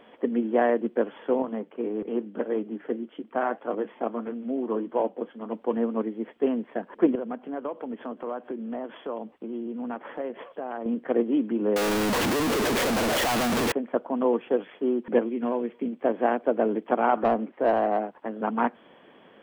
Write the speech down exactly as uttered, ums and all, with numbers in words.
queste migliaia di persone che ebbre di felicità attraversavano il muro, i Vopos non opponevano resistenza. Quindi la mattina dopo mi sono trovato immerso in una festa incredibile, gente che si abbracciava anche senza conoscersi, Berlino Ovest intasata dalle Trabant alla macchina